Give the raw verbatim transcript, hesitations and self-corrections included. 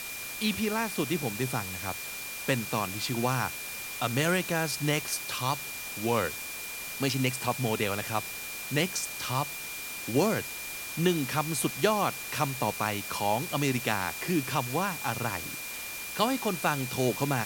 อี พี ล่าสุดที่ผมได้ฟังนะครับเป็นตอนที่ชื่อว่า America's Next Top Word ไม่ใช่ Next Top Model นะครับ Next Top Word หนึ่งคำสุดยอดคำต่อไปของอเมริกาคือคำว่าอะไรเขาให้คนฟังโทรเข้ามา